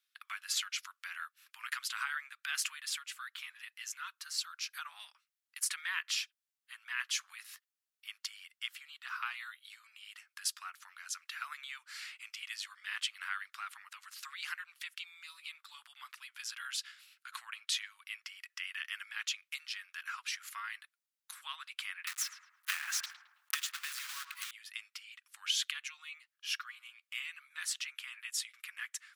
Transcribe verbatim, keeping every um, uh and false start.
by the search for better. But when it comes to hiring, the best way to search for a candidate is not to search at all. It's to match, and match with Indeed. If you need to hire, you need this platform, guys. I'm telling you, Indeed is your matching and hiring platform with over three hundred fifty million global monthly visitors, according to Indeed data, and a matching engine that helps you find quality candidates fast. Ditch the busy work and use Indeed for scheduling, screening, and messaging candidates so you can connect